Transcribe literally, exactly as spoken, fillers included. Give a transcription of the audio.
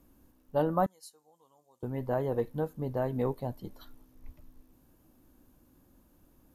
L'Allemagne est seconde au nombre de médailles avec neuf médailles mais aucun titre.